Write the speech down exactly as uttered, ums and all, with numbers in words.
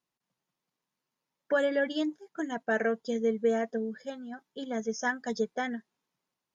Por el oriente con la parroquia del Beato Eugenio y la de San Cayetano.